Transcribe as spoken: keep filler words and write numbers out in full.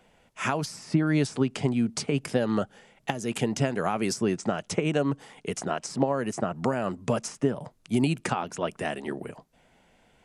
how seriously can you take them as a contender? Obviously, it's not Tatum, it's not Smart, it's not Brown, but still, you need cogs like that in your wheel.